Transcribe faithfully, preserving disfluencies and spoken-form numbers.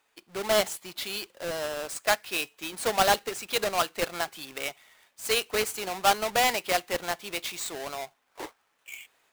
domestici, eh, scacchetti, insomma si chiedono alternative. Se questi non vanno bene, che alternative ci sono?